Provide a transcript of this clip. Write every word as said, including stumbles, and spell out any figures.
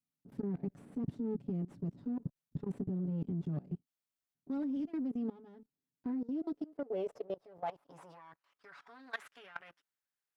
for exceptional kids with hope, possibility, and joy. Well, hey there, busy mama. Are you looking for ways to make your life easier, your home less chaotic,